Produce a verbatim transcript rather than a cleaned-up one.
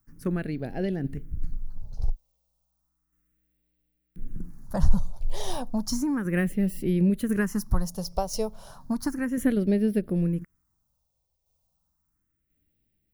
Soma arriba, adelante. Perdón. Muchísimas gracias y muchas gracias por este espacio. Muchas gracias a los medios de comunicación.